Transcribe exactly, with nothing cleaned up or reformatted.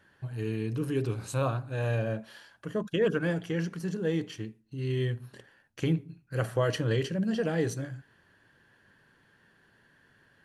E duvido, sei lá. É, porque o queijo, né? O queijo precisa de leite. E quem era forte em leite era Minas Gerais, né?